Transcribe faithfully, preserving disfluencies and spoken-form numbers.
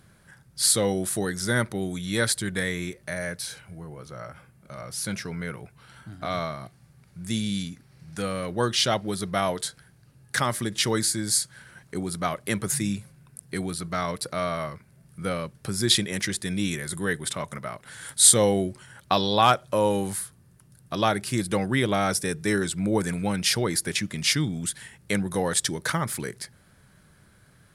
So, for example, yesterday at, where was I? Uh, Central Middle. Mm-hmm. Uh, the the workshop was about conflict choices. It was about empathy. It was about uh, the position, interest, and need, as Greg was talking about. So a lot of a lot of kids don't realize that there is more than one choice that you can choose in regards to a conflict.